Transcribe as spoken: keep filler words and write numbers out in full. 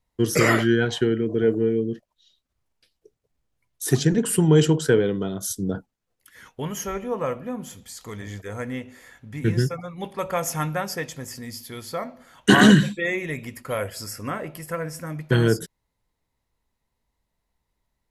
Hırs ya şöyle olur ya böyle olur. Seçenek sunmayı çok severim ben aslında. Onu söylüyorlar biliyor musun psikolojide? Hani bir Hı hı. insanın mutlaka senden seçmesini istiyorsan A ile B ile git karşısına. İki tanesinden bir tanesi Evet.